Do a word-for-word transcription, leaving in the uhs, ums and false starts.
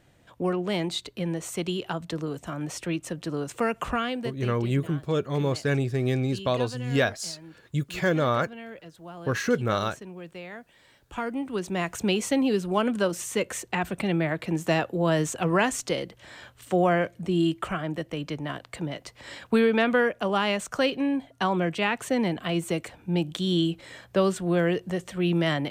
were lynched in the city of Duluth, on the streets of Duluth, for a crime that you they know, did you can put commit. almost anything in these the bottles. Yes, you cannot, as well or should not. Were there. Pardoned was Max Mason. He was one of those six African Americans that was arrested for the crime that they did not commit. We remember Elias Clayton, Elmer Jackson, and Isaac McGee. Those were the three men.